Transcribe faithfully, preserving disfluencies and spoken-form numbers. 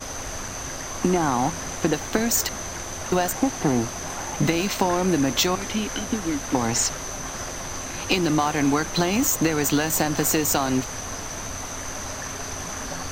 Now, for the first U S history, they form the majority of the workforce. In the modern workplace, there is less emphasis on